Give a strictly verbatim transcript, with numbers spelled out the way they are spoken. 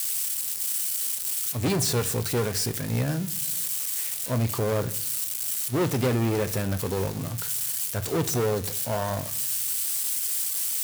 A windsurf volt kérlek szépen ilyen, amikor volt egy előélete ennek a dolognak. Tehát ott volt a